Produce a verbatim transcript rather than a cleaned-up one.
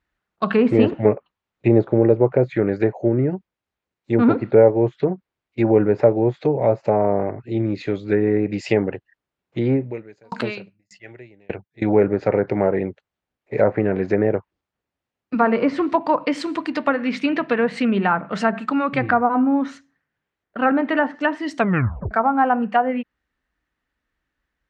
Ok, Tienes sí. como, tienes como las vacaciones de junio y un Ujú. poquito de agosto y vuelves a agosto hasta inicios de diciembre y vuelves a Ok. descansar diciembre y enero y vuelves a retomar en, eh, a finales de enero. Vale, es un poco, es un poquito para distinto, pero es similar. O sea, aquí como que Mm. acabamos, realmente las clases también acaban a la mitad de diciembre